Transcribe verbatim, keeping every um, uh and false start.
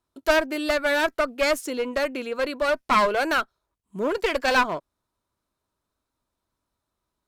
उतर दिल्ल्या वेळार तो गॅस सिलिंडर डिलिव्हरी बॉय पावलो ना म्हूण तिडकलां हांव.